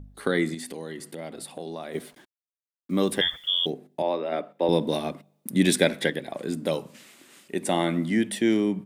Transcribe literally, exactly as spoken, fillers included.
crazy stories throughout his whole life. Military, all that, blah, blah, blah. You just got to check it out. It's dope. It's on YouTube.